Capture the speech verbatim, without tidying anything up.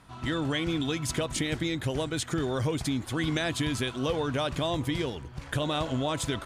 Your reigning Leagues Cup champion Columbus Crew are hosting three matches at Lower dot com Field. Come out and watch the